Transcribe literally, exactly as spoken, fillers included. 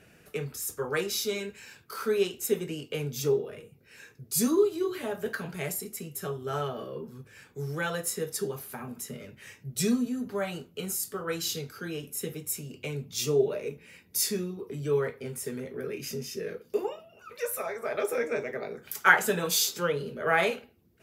inspiration, creativity, and joy. Do you have the capacity to love relative to a fountain? Do you bring inspiration, creativity, and joy to your intimate relationship? Ooh, I'm just so excited. I'm so excited to talk about this. All right, so no stream, right?